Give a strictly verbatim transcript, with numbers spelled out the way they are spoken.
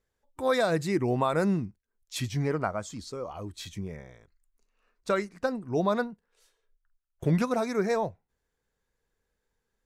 꺼야지 로마는 지중해로 나갈 수 있어요. 아우, 지중해. 자, 일단 로마는 공격을 하기로 해요.